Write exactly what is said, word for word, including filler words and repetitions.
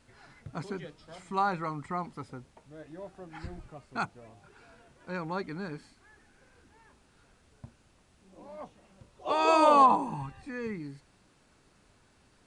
I said, flies round tramps, I said. Mate, you're from Newcastle, John. Hey, I'm liking this. Oh! Oh, jeez.